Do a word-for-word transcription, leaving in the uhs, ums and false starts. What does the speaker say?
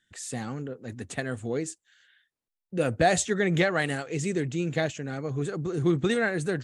sound, like the tenor voice, the best you're going to get right now is either Dean Castronova, who's who, believe it or not, is their